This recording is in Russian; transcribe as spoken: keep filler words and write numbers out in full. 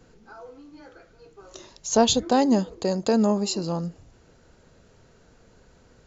сашатаня тнт новый сезон